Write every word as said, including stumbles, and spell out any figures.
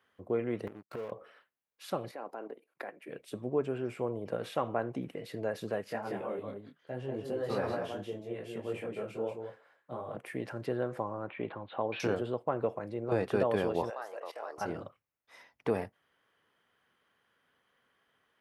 规律的一个上下班的一个感觉，只不过就是说你的上班地点现在是在家里而已，但是你真的下班时间你也是会选择说，呃，去一趟健身房啊，去一趟超市，就是换个环境让你知道说现在是在下班了。对。